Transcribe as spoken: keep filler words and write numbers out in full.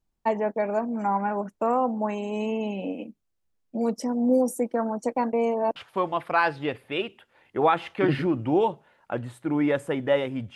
A Joker dos no me gustó, muy, mucha música, mucha cantidad. Acho que foi uma frase de efeito. Eu acho que ajudou a destruir essa ideia ridícula